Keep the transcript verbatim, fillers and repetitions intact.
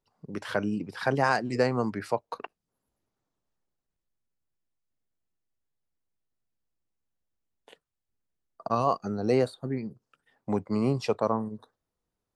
بتخلّي بتخلّي عقلي دايمًا بيفكّر. آه، أنا ليّا أصحابي مدمنين شطرنج.